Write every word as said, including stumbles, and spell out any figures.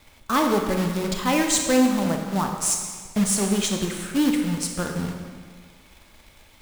I will bring the entire spring home at once, and so we shall be freed from this burden."